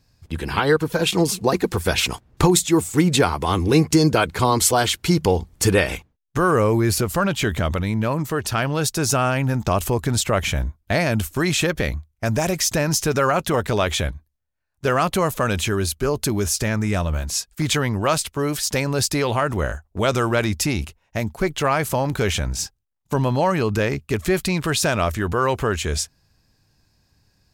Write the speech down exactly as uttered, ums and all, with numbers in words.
You can hire professionals like a professional. Post your free job on linkedin dot com slash people today. Burrow is a furniture company known for timeless design and thoughtful construction, and free shipping, and that extends to their outdoor collection. Their outdoor furniture is built to withstand the elements, featuring rust-proof stainless steel hardware, weather-ready teak, and quick-dry foam cushions. For Memorial Day, get fifteen percent off your Burrow purchase